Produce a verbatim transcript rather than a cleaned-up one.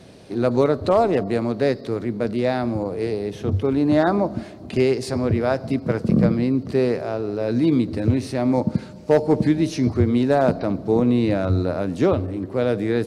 I laboratori, abbiamo detto, ribadiamo e sottolineiamo che siamo arrivati praticamente al limite. Noi siamo poco più di cinquemila tamponi al, al giorno, in quella direzione.